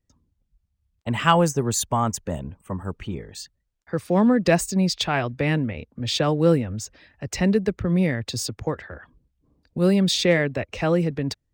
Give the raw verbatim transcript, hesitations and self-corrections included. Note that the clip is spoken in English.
And how has the response been from her peers? Her former Destiny's Child bandmate, Michelle Williams, attended the premiere to support her. Williams shared that Kelly had been